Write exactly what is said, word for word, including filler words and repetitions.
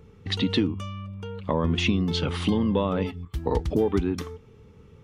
sixty-two. Our machines have flown by or orbited